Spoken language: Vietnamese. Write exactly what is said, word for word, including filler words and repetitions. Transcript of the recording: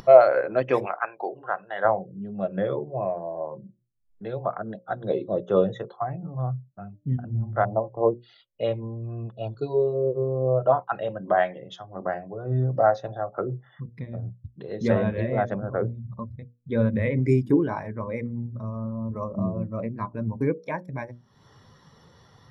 Ờ, nói chung là anh cũng hông rảnh này đâu, nhưng mà nếu mà nếu mà anh anh nghĩ ngoài trời nó sẽ thoáng hơn thôi, ờ, anh hông Ừm. rành đâu. Thôi em em cứ đó, anh em mình bàn vậy xong rồi bàn với ba xem sao thử, Ô kê. ừ, để Giờ là xem để ý ba em xem sao thử. ô kê, giờ là để em ghi chú lại rồi em, ờ, rồi, ờ, Ừm. rồi em lập lên một cái group chat cho ba.